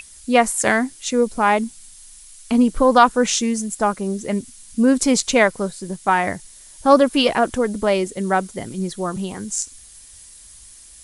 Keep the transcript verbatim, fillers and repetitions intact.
"Yes, sir," she replied, and he pulled off her shoes and stockings and moved his chair close to the fire, held her feet out toward the blaze, and rubbed them in his warm hands.